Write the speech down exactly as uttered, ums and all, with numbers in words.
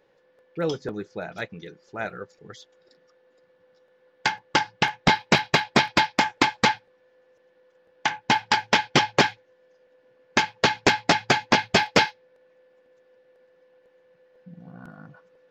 relatively flat. I can get it flatter, of course.